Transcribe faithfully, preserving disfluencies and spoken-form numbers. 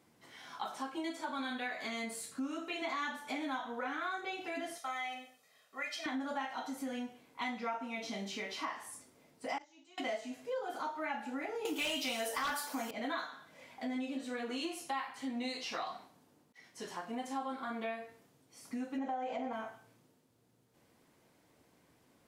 of tucking the tailbone under and scooping the abs in and up, rounding through the spine, reaching that middle back up to ceiling and dropping your chin to your chest. So as you do this, you feel those upper abs really engaging, those abs pulling in and up. And then you can just release back to neutral. So tucking the tailbone under, scooping the belly in and up.